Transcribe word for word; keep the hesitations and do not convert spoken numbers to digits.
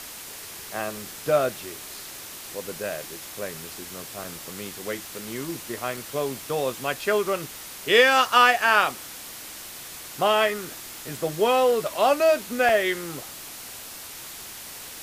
and dirges for the dead. It's plain this is no time for me to wait for news behind closed doors. My children, here I am. Mine is the world-honored name